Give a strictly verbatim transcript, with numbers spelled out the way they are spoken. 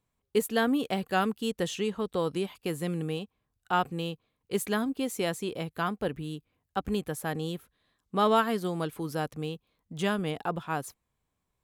اسلامی احکام کی تشریح و توضیح کے ضمن میں آپ نے اسلام کے سیاسی احکام پر بھی اپنی تصانیف مواعظ و ملفوظات میں جامع ابحاث